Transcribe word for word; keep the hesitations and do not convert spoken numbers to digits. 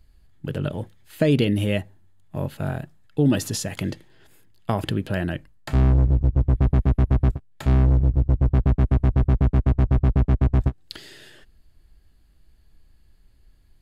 with a little fade in here of uh, almost a second after we play a note.